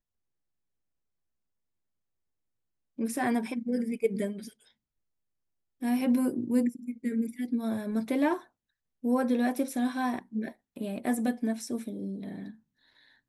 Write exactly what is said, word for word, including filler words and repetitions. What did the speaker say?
بس انا بحب ويجز جدا بصراحه. انا بحب ويجز جدا من ساعه ما ما طلع. وهو دلوقتي بصراحه ب- يعني اثبت نفسه في ال